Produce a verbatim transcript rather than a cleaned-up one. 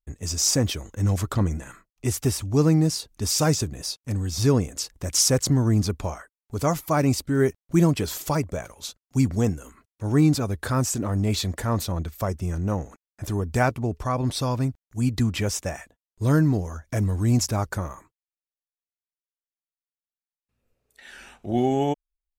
is essential in overcoming them. It's this willingness, decisiveness, and resilience that sets Marines apart. With our fighting spirit, we don't just fight battles, we win them. Marines are the constant our nation counts on to fight the unknown. And through adaptable problem solving, we do just that. Learn more at marines dot com. Ooh.